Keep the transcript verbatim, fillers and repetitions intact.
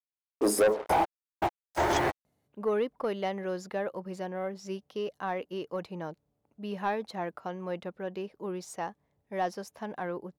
بالظبط. গৰীব কল্যাণ ৰোজগাৰ অভিযানৰ জি কে আৰ এ অধীনত বিহাৰ, ঝাৰখণ্ড, মধ্যপ্ৰদেশ, উৰিষ্যা, ৰাজস্থান আৰু